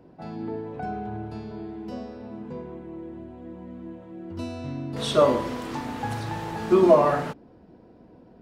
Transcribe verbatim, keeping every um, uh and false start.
So, who are